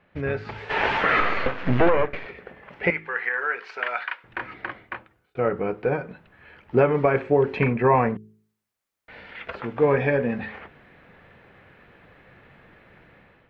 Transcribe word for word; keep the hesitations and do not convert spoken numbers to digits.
this book paper here. It's uh sorry about that, eleven by fourteen drawing. So we'll go ahead and